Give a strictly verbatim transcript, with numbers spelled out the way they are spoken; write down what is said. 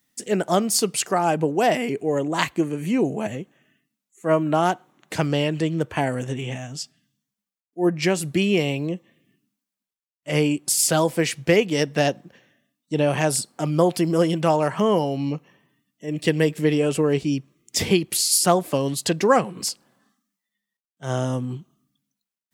an unsubscribe away or a lack of a view away from not commanding the power that he has or just being a selfish bigot that, you know, has a multi-million dollar home and can make videos where he tapes cell phones to drones. Um,